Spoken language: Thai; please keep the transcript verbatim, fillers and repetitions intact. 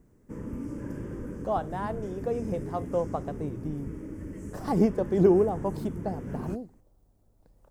ก่อนหน้านี้ก็ยังเห็นทำตัวปกติดีใครจะไปรู้เราก็คิดแบบนั้น